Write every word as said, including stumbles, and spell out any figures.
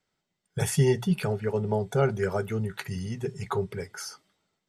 La cinétique environnementale des radionucléides est complexe.